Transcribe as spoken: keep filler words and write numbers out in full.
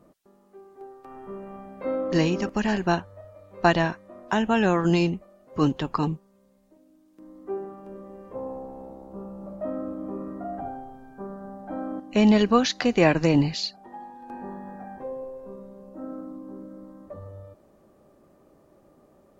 Leído por Alba para alba learning punto com. En el bosque de Ardenes.